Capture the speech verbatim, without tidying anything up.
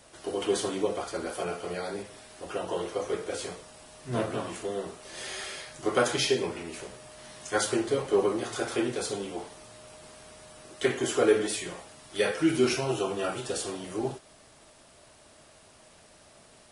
pour retrouver son niveau à partir de la fin de la première année. Donc là, encore une fois, il faut être patient. Dans le demi-fond, on ne peut pas tricher dans le demi-fond. Un sprinter peut revenir très très vite à son niveau, quelle que soit la blessure. Il y a plus de chances de revenir vite à son niveau